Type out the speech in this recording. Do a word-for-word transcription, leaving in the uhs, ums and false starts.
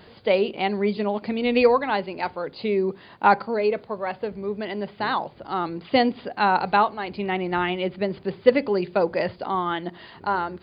state and regional community organizing effort to uh, create a progressive movement in the South. Um, since uh, about nineteen ninety-nine, it's been specifically focused on um,